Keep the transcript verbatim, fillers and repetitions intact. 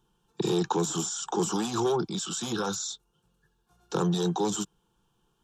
eh, con, sus, con su hijo y sus hijas, también con sus